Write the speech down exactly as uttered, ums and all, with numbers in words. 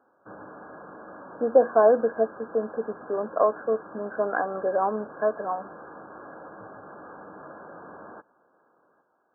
Dieser Fall beschäftigt den Petitionsausschuss nun schon einen geraumen Zeitraum.